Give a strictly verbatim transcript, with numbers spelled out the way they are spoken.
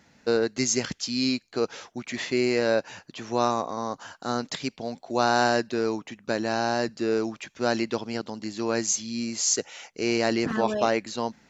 euh, désertique, euh, où tu fais, euh, tu vois, un, un trip en quad, euh, où tu te balades, euh, où tu peux aller dormir dans des oasis et aller Ah voir, par ouais. exemple.